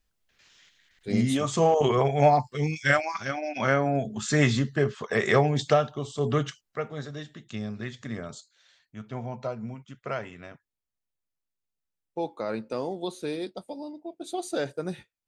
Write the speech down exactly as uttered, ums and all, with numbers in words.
Sim, E eu sim. sou é uma, é uma, é um, é um, o Sergipe é, é um estado que eu sou doido para conhecer desde pequeno, desde criança. E eu tenho vontade muito de ir para aí, né? Pô, cara, então você tá falando com a pessoa certa, né?